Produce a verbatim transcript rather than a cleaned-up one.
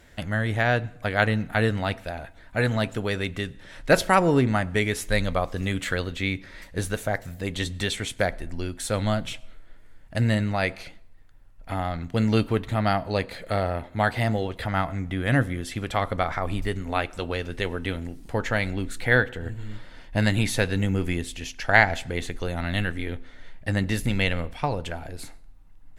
nightmare he had. Like I didn't I didn't like that. I didn't like the way they did. That's probably my biggest thing about the new trilogy is the fact that they just disrespected Luke so much. And then like um, when Luke would come out, like uh, Mark Hamill would come out and do interviews, he would talk about how he didn't like the way that they were doing portraying Luke's character. Mm-hmm. And then he said the new movie is just trash, basically, on an interview. And then Disney made him apologize.